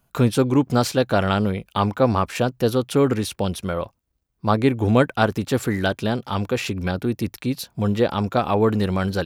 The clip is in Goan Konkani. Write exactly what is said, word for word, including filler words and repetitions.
खंयचो ग्रूप नासल्या कारणानूय आमकां म्हापश्यांत तेचो चड रिस्पॉन्स मेळ्ळो. मागीर घुमट आरतीच्या फिल्डांतल्यान आमकां शिगम्यांतूय तितकीच, म्हणजे आमकां आवड निर्माण जाली